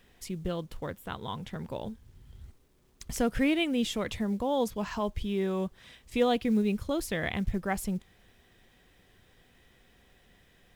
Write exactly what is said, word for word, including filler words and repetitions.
you build towards that long-term goal. So creating these short-term goals will help you feel like you're moving closer and progressing